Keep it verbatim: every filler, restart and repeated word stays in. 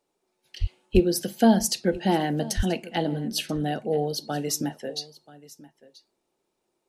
He was the first to prepare metallic elements from their ores by this method.